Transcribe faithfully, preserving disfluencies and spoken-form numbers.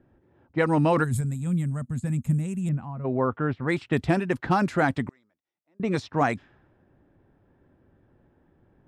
General Motors and the union representing Canadian auto workers reached a tentative contract agreement, ending a strike